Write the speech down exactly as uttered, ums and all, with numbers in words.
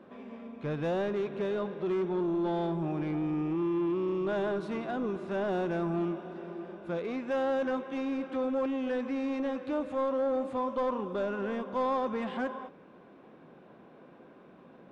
كذلك يضرب الله للناس أمثالهم فإذا لقيتم الذين كفروا فضرب الرقاب حتى